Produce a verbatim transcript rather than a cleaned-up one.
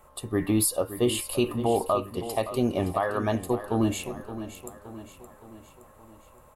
to produce a fish capable of detecting environmental pollution.